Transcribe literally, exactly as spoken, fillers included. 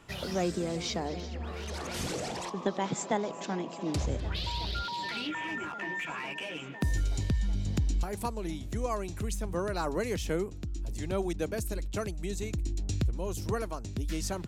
radio show. The best electronic music. Please hang up and try again. Hi family, you are in Christian Varela radio show. As you know, with the best electronic music, the most relevant D Js and